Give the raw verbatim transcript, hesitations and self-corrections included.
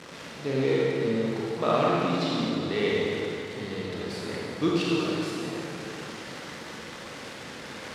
で、えーまあ、アールピージー で、えーとですね、武器とかですね